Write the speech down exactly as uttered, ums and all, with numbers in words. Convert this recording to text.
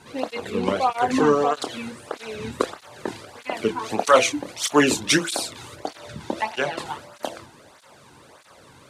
Picture. Get some fresh squeezed juice. Yeah.